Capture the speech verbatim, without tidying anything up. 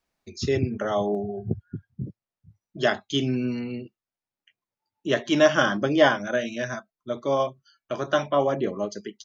อย่างเช่นเราอยากกินอยากกินอาหารบางอย่างอะไรอย่างเงี้ยครับแล้วก็เราก็ตั้งเป้าว่าเดี๋ยวเราจะไป